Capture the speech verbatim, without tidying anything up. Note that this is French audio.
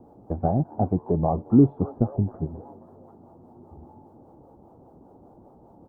vert avec des marques bleues sur certaines feuilles.